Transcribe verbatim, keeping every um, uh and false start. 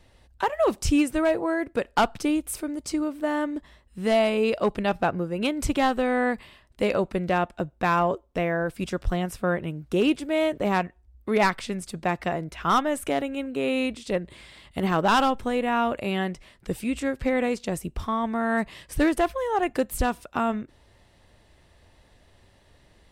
I don't know if tea is the right word, but updates from the two of them. They opened up about moving in together. They opened up about their future plans for an engagement. They had reactions to Becca and Thomas getting engaged and and how that all played out, and the future of Paradise, Jesse Palmer. So there's definitely a lot of good stuff um